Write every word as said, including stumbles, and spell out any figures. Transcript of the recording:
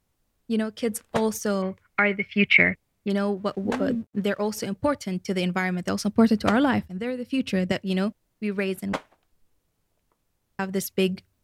You know, kids also are the future. You know, what, what they're also important to the environment. They're also important to our life, and they're the future that you know we raise and have this big